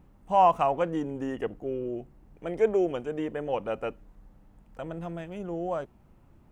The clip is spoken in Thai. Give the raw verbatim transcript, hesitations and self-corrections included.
พ่อเขาก็ยินดีกับกูมันก็ดูเหมือนจะดีไปหมดอะแต่แต่มันทำไมไม่รู้อะ